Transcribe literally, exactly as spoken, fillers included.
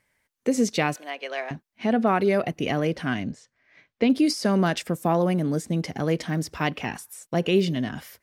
This is Jasmine Aguilera, head of audio at the L A Times. Thank you so much for following and listening to L A Times podcasts, like Asian Enough.